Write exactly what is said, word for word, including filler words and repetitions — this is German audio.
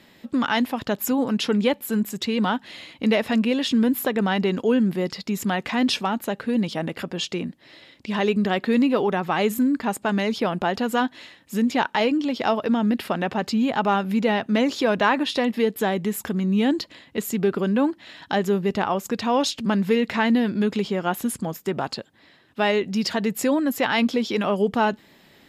Einfach dazu und schon jetzt sind sie Thema. In der evangelischen Münstergemeinde in Ulm wird diesmal kein schwarzer König an der Krippe stehen. Die heiligen drei Könige oder Weisen, Kaspar, Melchior und Balthasar, sind ja eigentlich auch immer mit von der Partie, aber wie der Melchior dargestellt wird, sei diskriminierend, ist die Begründung. Also wird er ausgetauscht. Man will keine mögliche Rassismusdebatte. Weil die Tradition ist ja eigentlich in Europa,